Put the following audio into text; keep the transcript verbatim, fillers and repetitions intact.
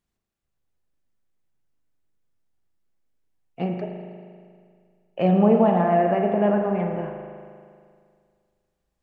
Ent- es muy buena, de verdad que te la recomiendo.